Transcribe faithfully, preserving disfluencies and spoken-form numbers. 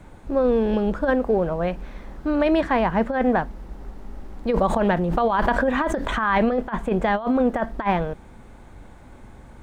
มึงมึงเพื่อนกูนะเว้ยไม่มีใครอยากให้เพื่อนแบบอยู่กับคนแบบนี้ปะวะแต่คือถ้าสุดท้ายมึงตัดสินใจว่ามึงจะแต่ง